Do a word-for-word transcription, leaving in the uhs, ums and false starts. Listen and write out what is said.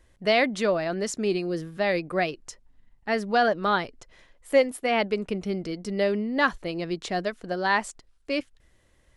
Their joy on this meeting was very great, as well it might, since they had been contented to know nothing of each other for the last fifty